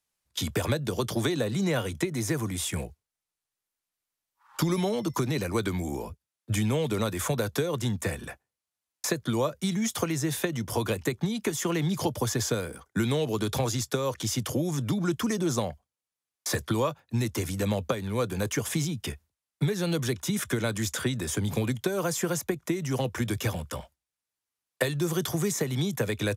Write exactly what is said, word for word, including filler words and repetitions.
qui permettent de retrouver la linéarité des évolutions. Tout le monde connaît la loi de Moore, du nom de l'un des fondateurs d'Intel. Cette loi illustre les effets du progrès technique sur les microprocesseurs. Le nombre de transistors qui s'y trouvent double tous les deux ans. Cette loi n'est évidemment pas une loi de nature physique, mais un objectif que l'industrie des semi-conducteurs a su respecter durant plus de quarante ans. Elle devrait trouver sa limite avec la